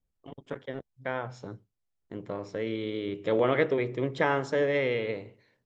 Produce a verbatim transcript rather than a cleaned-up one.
mucho aquí en la casa. Entonces, y qué bueno que tuviste un chance de,